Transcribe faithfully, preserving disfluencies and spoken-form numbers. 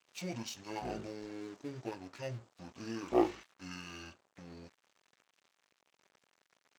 そうですね。あの、今回のキャンプで、えーっと、